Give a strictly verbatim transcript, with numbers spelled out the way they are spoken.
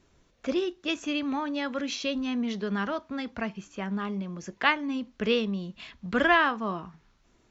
Третья церемония вручения Международной профессиональной музыкальной премии. Браво!